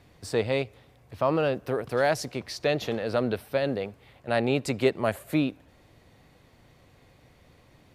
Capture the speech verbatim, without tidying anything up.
Say, hey, if I'm in a th thoracic extension as I'm defending and I need to get my feet